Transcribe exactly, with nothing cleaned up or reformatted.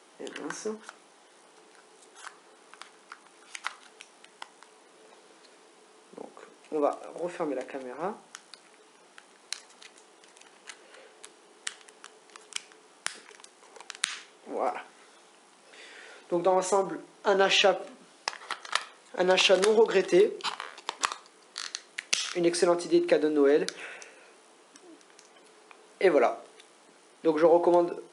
Vediamo. Donc, on va refermer la caméra. Voilà. Donc dans l'ensemble, un achat, un achat non regretté. Une excellente idée de cadeau de Noël. Et voilà. Donc je recommande